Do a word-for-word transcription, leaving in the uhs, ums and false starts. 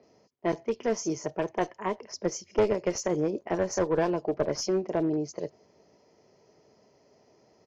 L'article sis, apartat H, especifica que aquesta llei ha d'assegurar la cooperació interadministrativa.